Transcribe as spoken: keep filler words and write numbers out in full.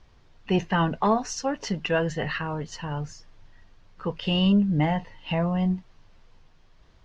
They found all sorts of drugs at Howard's house: cocaine, meth, heroin.